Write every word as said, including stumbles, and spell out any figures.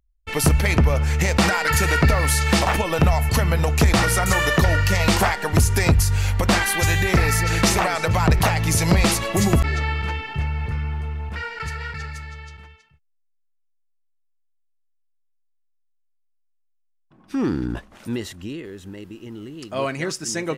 of paper, hypnotic to the thirst. I'm pulling off criminal capers. I know the cocaine crackery stinks, but that's what it is. Surrounded by the khakis and minks, we move. Hmm. Miss Gears may be in league. Oh, and here's the single